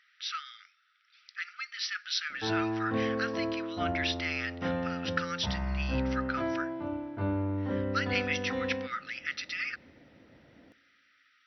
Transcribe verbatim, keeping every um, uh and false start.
Some. And when this episode is over, I think you will understand Poe's constant need for comfort. My name is George Bartley, and today